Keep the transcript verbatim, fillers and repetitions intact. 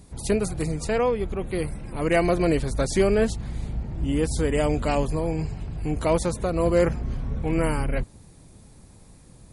Siéndote sincero, yo creo que habría más manifestaciones y eso sería un caos, ¿no? Un, un caos hasta no ver una reacción.